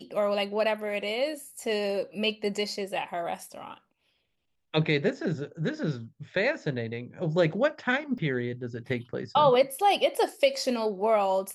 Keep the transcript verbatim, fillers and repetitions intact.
or like whatever it is to make the dishes at her restaurant. Okay, this is this is fascinating. Like, what time period does it take place in? Oh, it's like it's a fictional world.